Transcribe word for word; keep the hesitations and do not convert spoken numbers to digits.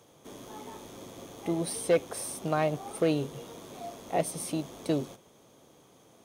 two six nine three S C C two.